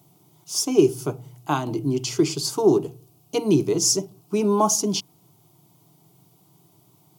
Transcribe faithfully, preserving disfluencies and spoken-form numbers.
safe and nutritious food. In Nevis, we must ensure